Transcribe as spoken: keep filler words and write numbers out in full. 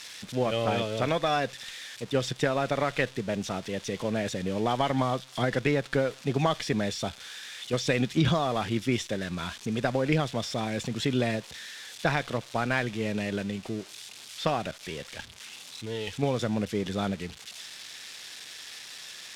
vuotta. Joo, joo, sanotaan, että et jos et siellä laita rakettibensaa tiedät, siihen koneeseen, niin ollaan varmaan aika, tiedätkö, niin kuin maksimeissa, jos ei nyt ihan ala hifistelemään, niin mitä voi lihasmassaa edes niin kuin silleen, että tähän kroppaan nälgieneillä niin kuin saada, tiedätkö. Niin. Mulla on semmoinen fiilis ainakin.